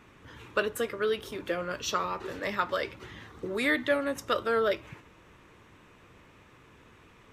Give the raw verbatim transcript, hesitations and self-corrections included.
But it's like a really cute donut shop, and they have like weird donuts, but they're like